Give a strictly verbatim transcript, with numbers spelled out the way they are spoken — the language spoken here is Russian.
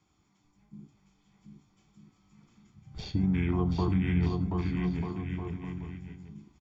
Синий Lamborghini, Lamborghini, Lamborghini.